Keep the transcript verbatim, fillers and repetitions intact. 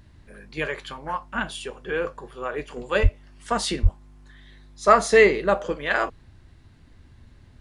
euh, directement un sur deux que vous allez trouver facilement. Ça, c'est la première.